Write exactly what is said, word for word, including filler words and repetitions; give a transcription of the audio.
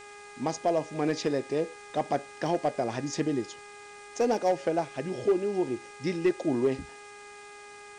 masepala o fumane tjhelete ka ka ho patala ha ditshebeletso tsena kaofela ha di kgone hore di lekolwe